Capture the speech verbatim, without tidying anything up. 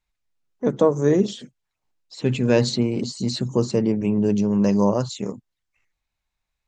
Eu talvez, se eu tivesse, se isso fosse ali vindo de um negócio.